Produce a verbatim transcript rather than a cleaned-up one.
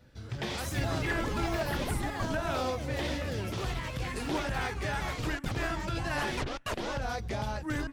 I said remember that love is what I got. Remember that what I got.